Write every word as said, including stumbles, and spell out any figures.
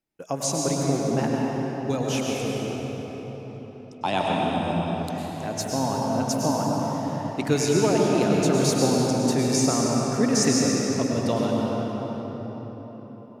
of somebody called Matt Welsh before? I haven't. That's fine, that's fine. Because you are here to respond to some criticism of Madonna